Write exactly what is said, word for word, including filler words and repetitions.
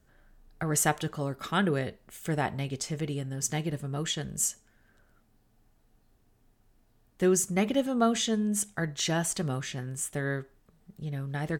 a receptacle or conduit for that negativity and those negative emotions. Those negative emotions are just emotions. They're, you know, neither